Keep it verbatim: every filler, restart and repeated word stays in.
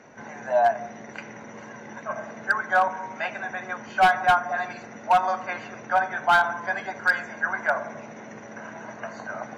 do that. So here we go, making the video, shotting down enemies, one location, gonna get violent, gonna get crazy. Here we go. Good stuff.